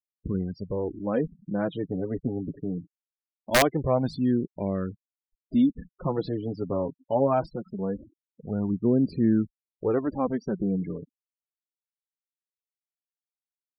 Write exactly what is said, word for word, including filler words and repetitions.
It's about life, magic, and everything in between. All I can promise you are deep conversations about all aspects of life, where we go into whatever topics that they enjoy.